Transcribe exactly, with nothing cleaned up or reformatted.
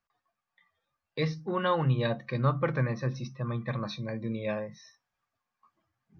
Es una unidad que no pertenece al Sistema Internacional de Unidades.